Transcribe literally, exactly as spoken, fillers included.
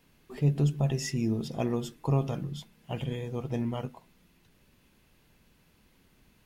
Objetos parecidos a los crótalos alrededor del marco.